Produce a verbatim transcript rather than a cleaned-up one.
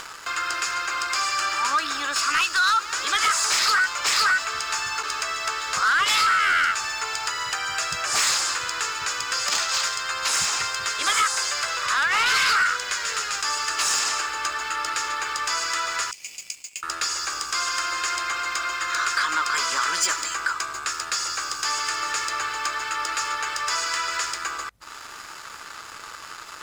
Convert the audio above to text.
もう許さないぞ。今だ。ありゃ今だ。ありゃなかなかやるじゃねえか。